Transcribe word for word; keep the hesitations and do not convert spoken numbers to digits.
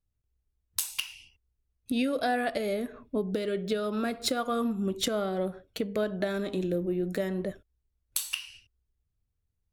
U R A obedo jo ma coko mucoro ki bot dano I lobo Uganda.